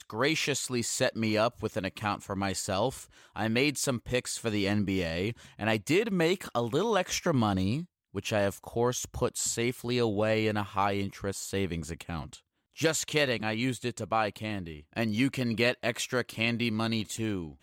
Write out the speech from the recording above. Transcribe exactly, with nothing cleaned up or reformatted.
graciously set me up with an account for myself. I made some picks for the N B A, and I did make a little extra money, which I, of course, put safely away in a high-interest savings account. Just kidding, I used it to buy candy. And you can get extra candy money too.